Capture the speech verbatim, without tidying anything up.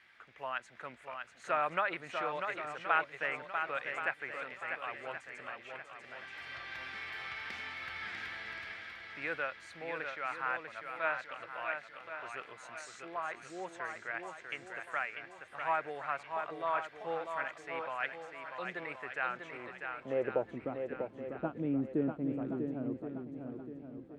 compliance and comfort. So I'm not even sure if it's a bad thing, but it's definitely something I wanted to mention. The other small the other issue I had when I first got the bike was that there was some slight water ingress into the frame. The Highball has quite a large port for an X C bike underneath the down tube. Near the bottom. That means doing things like internal.